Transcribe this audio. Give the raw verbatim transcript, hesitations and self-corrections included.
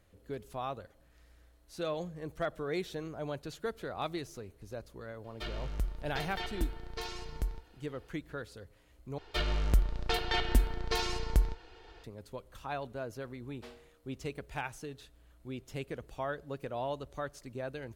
good father. So, in preparation, I went to Scripture, obviously, because that's where I want to go. And I have to give a precursor. It's what Kyle does every week. We take a passage, we take it apart, look at all the parts together, and